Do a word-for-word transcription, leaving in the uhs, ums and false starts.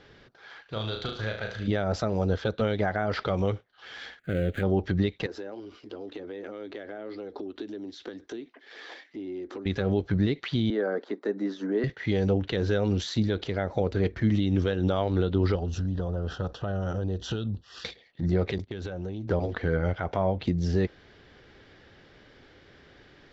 Là, on a tout rapatrié ensemble. On a fait un garage commun, euh, travaux publics caserne. Donc, il y avait un garage d'un côté de la municipalité et pour les travaux publics, puis euh, qui était désuet. Puis un autre caserne aussi là, qui ne rencontrait plus les nouvelles normes là, d'aujourd'hui. Là, on avait fait faire une étude il y a quelques années. Donc, euh, un rapport qui disait